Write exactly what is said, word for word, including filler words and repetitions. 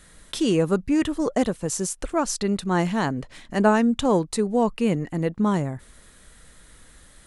key of a beautiful edifice is thrust into my hand, and I'm told to walk in and admire.